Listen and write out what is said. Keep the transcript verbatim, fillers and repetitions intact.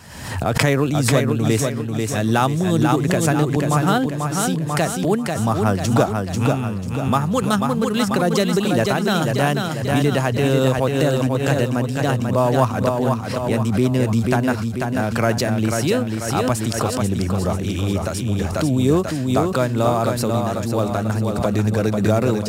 Uh, Khairul Izwan uh, menulis, menulis uh, lama duduk dekat sana pun mahal, singkat pun mahal juga. juga. Hmm. Mahmud Mahmud menulis kerajaan belilah tanah dan bila dah ada hotel di Mekah dan Madinah di bawah ataupun yang dibina di tanah uh, kerajaan Malaysia, uh, pasti kosnya lebih murah. Eh, tak semudah tu ya. Takkanlah Arab Saudi nak jual tanahnya kepada negara-negara